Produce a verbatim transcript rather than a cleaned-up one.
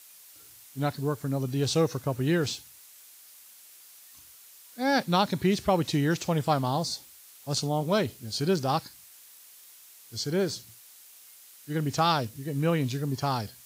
You're not going to work for another D S O for a couple years. Eh, non-compete's probably two years, twenty-five miles. That's a long way. Yes, it is, Doc. Yes, it is. You're going to be tied. You're getting millions. You're going to be tied.